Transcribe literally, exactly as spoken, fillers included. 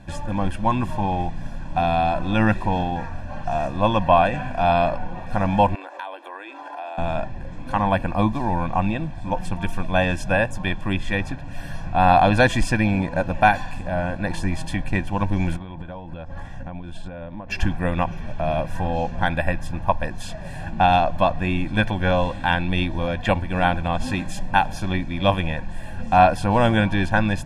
It's the most wonderful, uh, lyrical uh, lullaby, uh, kind of modern allegory, uh, kind of like an ogre or an onion. Lots of different layers there to be appreciated. Uh, I was actually sitting at the back uh, next to these two kids. One of them was a little bit older and was uh, much too grown up uh, for panda heads and puppets. Uh, but the little girl and me were jumping around in our seats, absolutely loving it. Uh, so what I'm going to do is hand this